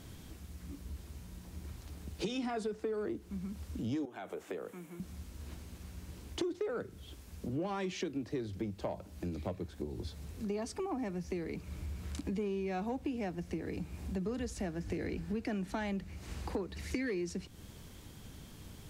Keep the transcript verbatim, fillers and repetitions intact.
He has a theory, mm-hmm. you have a theory. Mm-hmm. Two theories. Why shouldn't his be taught in the public schools? The Eskimo have a theory. The uh, Hopi have a theory. The Buddhists have a theory. We can find, quote, theories. If